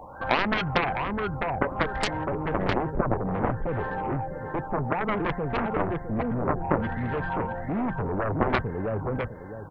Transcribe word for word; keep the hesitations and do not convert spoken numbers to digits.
Armored ball, armored ball. It's a rather, it's a rather, it's a rather, it's a rather, it's a rather,